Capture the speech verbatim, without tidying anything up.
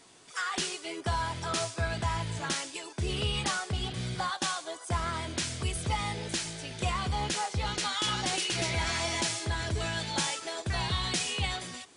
I even got over that time you peed on me. Love all the time we spend together, cause you're my baby. I left my world like nobody else.